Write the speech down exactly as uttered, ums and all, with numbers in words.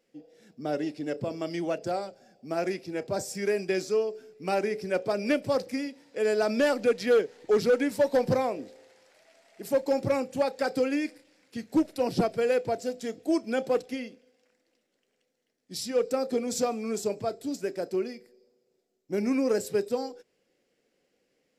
Marie qui n'est pas Mami Wata, Marie qui n'est pas sirène des eaux, Marie qui n'est pas n'importe qui, elle est la mère de Dieu. Aujourd'hui, il faut comprendre. Il faut comprendre, toi, catholique, qui coupe ton chapelet parce que tu écoutes n'importe qui. Ici, autant que nous sommes, nous ne sommes pas tous des catholiques, mais nous nous respectons.